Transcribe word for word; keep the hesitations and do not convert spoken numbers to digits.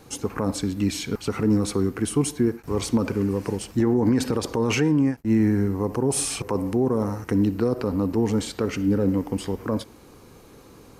что Франция здесь сохранила свое присутствие, рассматривали вопрос его месторасположения и вопрос подбора кандидата на должность также генерального консула Франции.